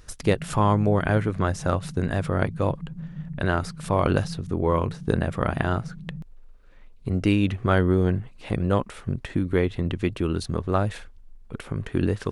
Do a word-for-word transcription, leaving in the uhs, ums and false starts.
to get far more out of myself than ever I got, and ask far less of the world than ever I asked. Indeed, my ruin came not from too great individualism of life, but from too little.